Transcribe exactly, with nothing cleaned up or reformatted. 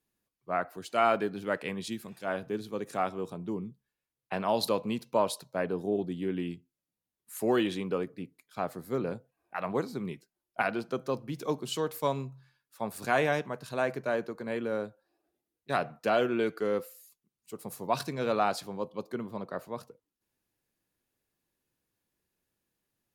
waar ik voor sta, dit is waar ik energie van krijg, dit is wat ik graag wil gaan doen. En als dat niet past bij de rol die jullie voor je zien dat ik die ga vervullen, ja, dan wordt het hem niet. Ja, dus dat, dat biedt ook een soort van, van vrijheid, maar tegelijkertijd ook een hele ja, duidelijke f- soort van verwachtingenrelatie van wat, wat kunnen we van elkaar verwachten.